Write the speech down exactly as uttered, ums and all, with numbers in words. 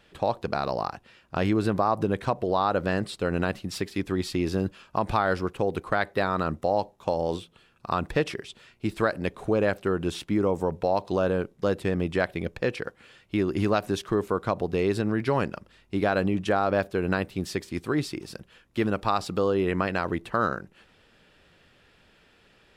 talked about a lot. Uh, he was involved in a couple odd events during the nineteen sixty-three season. Umpires were told to crack down on balk calls on pitchers. He threatened to quit after a dispute over a balk led, led to him ejecting a pitcher. He he left his crew for a couple days and rejoined them. He got a new job after the nineteen sixty-three season, given the possibility he might not return.